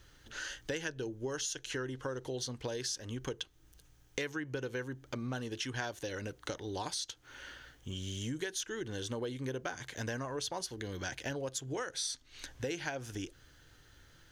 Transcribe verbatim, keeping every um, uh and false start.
They had the worst security protocols in place, and you put every bit of every money that you have there and it got lost, you get screwed and there's no way you can get it back, and they're not responsible for giving it back. And what's worse, they have the